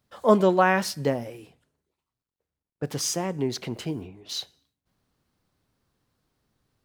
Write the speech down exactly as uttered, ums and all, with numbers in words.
on the last day. But the sad news continues.